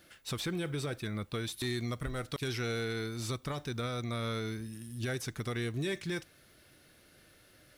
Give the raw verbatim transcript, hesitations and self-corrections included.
Совсем не обязательно. То есть, и, например, те же затраты, да, на яйца, которые вне клетки,